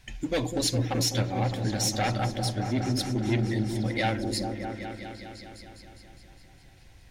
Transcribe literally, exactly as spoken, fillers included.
Über großem Hamsterrad will das Start-up das Bewegungsproblem in V R lösen.